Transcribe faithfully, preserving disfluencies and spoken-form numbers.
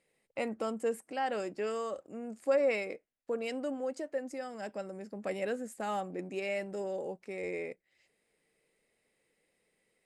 Entonces, claro, yo mm, fue poniendo mucha atención a cuando mis compañeras estaban vendiendo o que